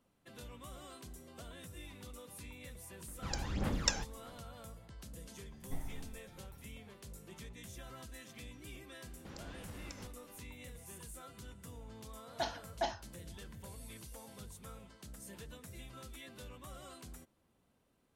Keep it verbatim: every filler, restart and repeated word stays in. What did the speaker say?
Se vetëm ti më vjen dërmën